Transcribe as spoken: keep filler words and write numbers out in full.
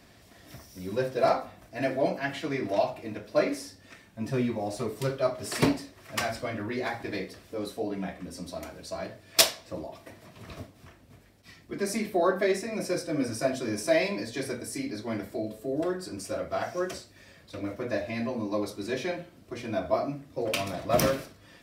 And you lift it up, and it won't actually lock into place until you've also flipped up the seat, and that's going to reactivate those folding mechanisms on either side to lock. With the seat forward facing, the system is essentially the same. It's just that the seat is going to fold forwards instead of backwards. So I'm going to put that handle in the lowest position, push in that button, pull on that lever,